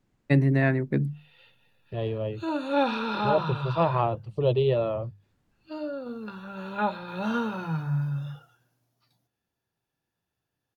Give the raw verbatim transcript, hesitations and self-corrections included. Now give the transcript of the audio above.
كان هنا يعني وكده. ايوه ايوه. لا الطف- بصراحة الطفولة دي